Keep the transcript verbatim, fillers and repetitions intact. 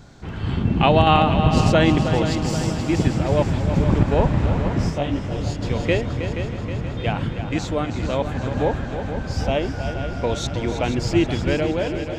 our signpost. This is our football signpost, okay? Yeah, this one is our football signpost. You can see it very well.